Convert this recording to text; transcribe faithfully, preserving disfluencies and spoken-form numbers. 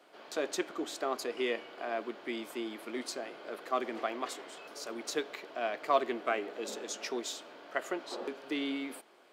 So a typical starter here uh, would be the veloute of Cardigan Bay mussels. So we took uh, Cardigan Bay as, as choice preference. The